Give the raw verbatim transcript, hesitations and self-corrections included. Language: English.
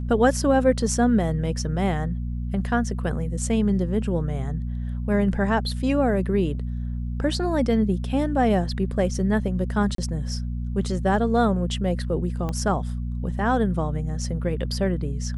But whatsoever to some men makes a man, and consequently the same individual man, wherein perhaps few are agreed, personal identity can by us be placed in nothing but consciousness, which is that alone which makes what we call self, without involving us in great absurdities.